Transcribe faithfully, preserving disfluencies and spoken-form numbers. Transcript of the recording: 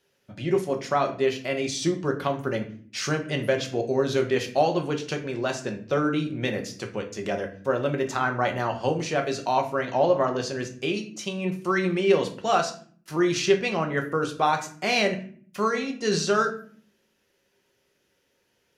beautiful trout dish, and a super comforting shrimp and vegetable orzo dish, all of which took me less than thirty minutes to put together. For a limited time right now, Home Chef is offering all of our listeners eighteen free meals, plus free shipping on your first box and free dessert